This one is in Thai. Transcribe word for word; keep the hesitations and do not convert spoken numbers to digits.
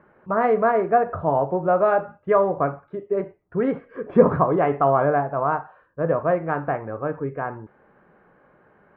ไม่ไม่ก็ขอปุ๊บแล้วก็เที่ยวก่อนคิดไอ้ทุยเที่ยวเขาใหญ่ต่อนั่นแหละแต่ว่าแล้วเดี๋ยวค่อยงานแต่งเดี๋ยวค่อยคุยกัน